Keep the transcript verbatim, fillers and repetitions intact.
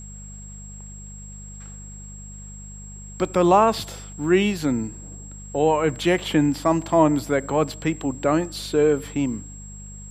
But the last reason or objection sometimes that God's people don't serve Him